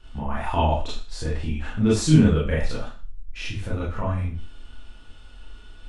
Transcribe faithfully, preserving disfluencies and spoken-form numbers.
"My heart," said he, "and the sooner the better." She fell a-crying.